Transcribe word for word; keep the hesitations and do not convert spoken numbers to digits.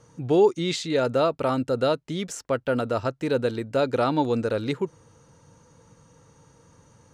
ಬೊಈಷಿಯಾದ ಪ್ರಾಂತದ ಥೀಬ್ಸ್ ಪಟ್ಟಣದ ಹತ್ತಿರದಲ್ಲಿದ್ದ ಗ್ರಾಮವೊಂದರಲ್ಲಿ ಹುಟ್ಟಿದನು.